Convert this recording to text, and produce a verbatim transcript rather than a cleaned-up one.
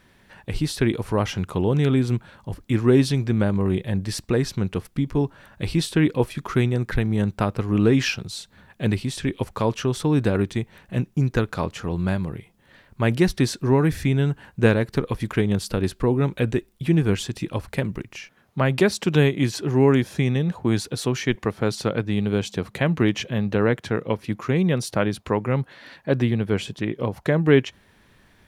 A history of Russian colonialism, of erasing the memory and displacement of people, a history of Ukrainian-Crimean Tatar relations, and a history of cultural solidarity and intercultural memory. My guest is Rory Feenan, Director of Ukrainian Studies Program at the University of Cambridge. My guest today is Rory Feenan, who is Associate Professor at the University of Cambridge and Director of Ukrainian Studies Program at the University of Cambridge.